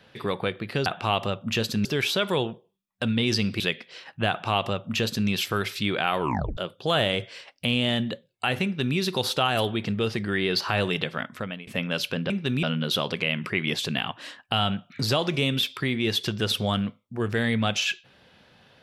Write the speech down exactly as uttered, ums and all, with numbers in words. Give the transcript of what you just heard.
real quick because that pop up just in there's several amazing music that pop up just in these first few hours of play, and I think the musical style we can both agree is highly different from anything that's been done, the done in a Zelda game previous to now. Um, Zelda games previous to this one were very much